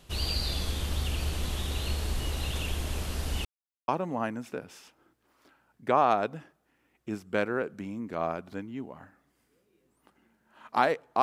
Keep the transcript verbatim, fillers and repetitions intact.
Bottom line is this: God is better at being God than you are. I